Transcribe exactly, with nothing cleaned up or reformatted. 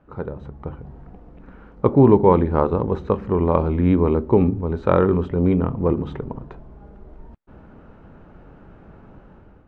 रखा जा सकता है। अक़ूलु क़ौली हाज़ा वस्तग़फ़िरुल्लाह ली व लकुम व लिसाइरिल मुस्लिमीना वल मुस्लिमात।